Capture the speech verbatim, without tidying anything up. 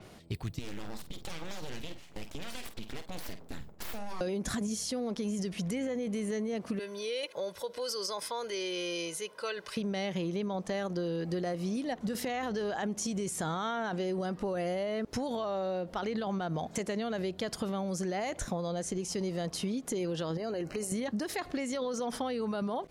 Écoutez Laurence Picard, maire de la ville, qui nous explique le concept. Une tradition qui existe depuis des années et des années à Coulommiers. On propose aux enfants des écoles primaires et élémentaires de, de la ville de faire de, un petit dessin avec, ou un poème pour euh, parler de leur maman. Cette année, on avait quatre-vingt-onze lettres, on en a sélectionné vingt-huit et aujourd'hui, on a le plaisir de faire plaisir aux enfants et aux mamans.